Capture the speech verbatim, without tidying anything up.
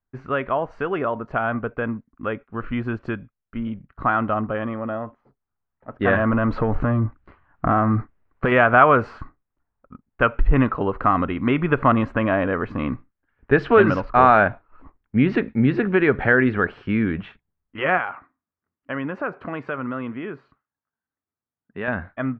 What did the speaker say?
is like all silly all the time, but then like refuses to be clowned on by anyone else. That's kind yeah. of Eminem's whole thing. Um, but yeah, that was the pinnacle of comedy. Maybe the funniest thing I had ever seen. This was uh, music music video parodies were huge. Yeah, I mean this has twenty-seven million views. Yeah, and